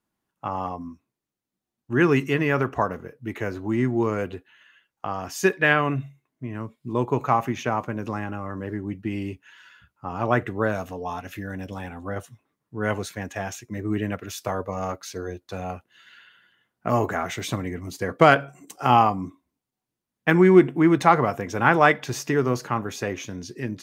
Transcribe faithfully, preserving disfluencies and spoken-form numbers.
um, really any other part of it, because we would uh, sit down, you know, local coffee shop in Atlanta, or maybe we'd be, uh, I liked Rev a lot. If you're in Atlanta, Rev, Rev was fantastic. Maybe we'd end up at a Starbucks or at, uh, oh gosh, there's so many good ones there. But, um, and we would, we would talk about things, and I like to steer those conversations in,